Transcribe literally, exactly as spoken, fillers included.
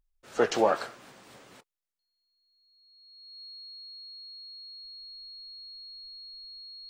for it to work.